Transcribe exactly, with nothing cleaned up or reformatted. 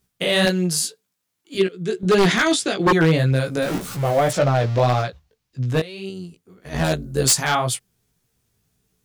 And, you know, the, the house that we're in, that my wife and I bought, they had this house